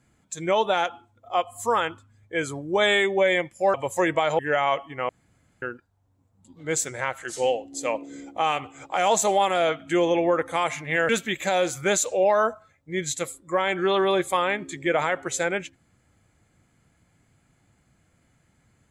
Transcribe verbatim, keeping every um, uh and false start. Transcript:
To know that up front is way, way important before you buy a home. Figure out, you know, you're missing half your gold. So um, I also want to do a little word of caution here. Just because this ore needs to grind really, really fine to get a high percentage,